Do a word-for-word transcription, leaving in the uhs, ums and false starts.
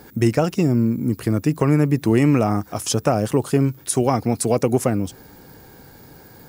בעיקר כי הם מבחינתי כל מיני ביטויים להפשטה, איך לוקחים צורה, כמו צורת הגוף האנוש.